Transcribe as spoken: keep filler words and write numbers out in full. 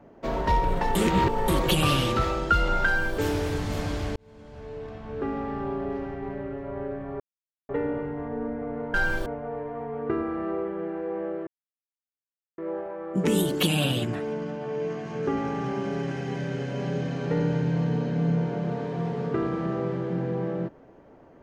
Game. The game.